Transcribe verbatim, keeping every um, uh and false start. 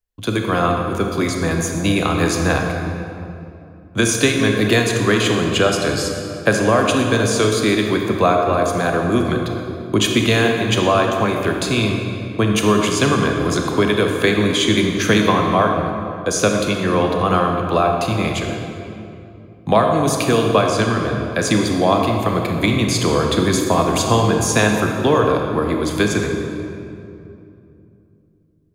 to the ground with a policeman's knee on his neck. This statement against racial injustice has largely been associated with the Black Lives Matter movement, which began in July twenty thirteen when George Zimmerman was acquitted of fatally shooting Trayvon Martin, a seventeen-year-old unarmed black teenager. Martin was killed by Zimmerman as he was walking from a convenience store to his father's home in Sanford, Florida, where he was visiting.